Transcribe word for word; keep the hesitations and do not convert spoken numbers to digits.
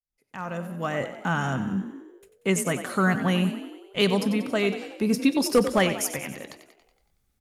Out of what, um, is, like, currently able to be played, because people still play Expanded.